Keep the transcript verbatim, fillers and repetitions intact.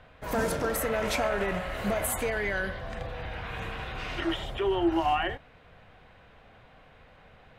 First person Uncharted, but scarier. You're still alive?